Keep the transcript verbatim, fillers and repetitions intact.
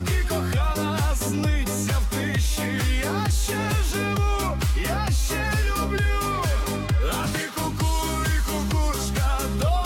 і кохана сниться в тиші. Я ще живу, я ще люблю.